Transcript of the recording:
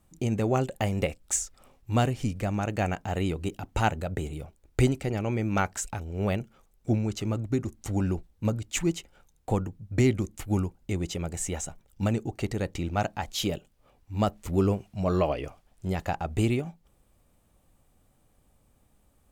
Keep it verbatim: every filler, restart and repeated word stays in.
In the World Index mar higa mar gana ariyo gi apar gabiriyo, piny Kenya nomi marks ang'wen kuom weche mag bedo thuolo mag chwech kod bedo thuolo e weche mag siasa. Mane okete ratil mar achiel ma thuolo moloyo nyaka abiriyo.